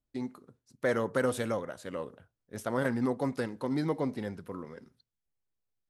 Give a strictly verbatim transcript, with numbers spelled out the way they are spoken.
Cinco, pero, pero se logra, se logra. Estamos en el mismo, conten- con mismo continente por lo menos.